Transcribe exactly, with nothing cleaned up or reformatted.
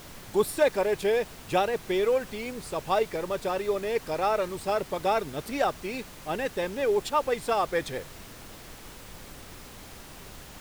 ગુસ્સે કરે છે જ્યારે પેરોલ ટીમ સફાઈ કર્મચારીઓને કરાર અનુસાર પગાર નથી આપતી અને તેમને ઓછા પૈસા આપે છે.